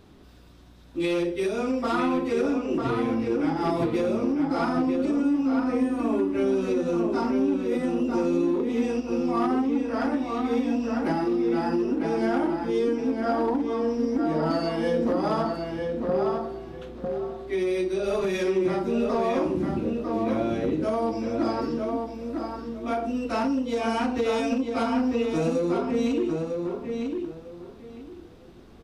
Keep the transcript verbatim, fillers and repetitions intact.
nghiệp chướng bao chướng phiền não chướng tam chướng tiêu trừ tăng duyên từ duyên ngoan trái duyên đằng đằng đắc duyên cao giải thoát kỳ cơ huyền khắc tôn đời tôn tâm bất tánh gia tiên tăng cử trí